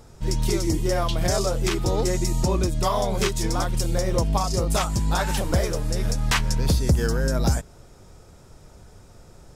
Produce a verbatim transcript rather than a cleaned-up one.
They kill you, yeah, I'm hella evil. Yeah, these bullets gon' hit you like a tornado, pop your top like a tomato, nigga. This shit get real like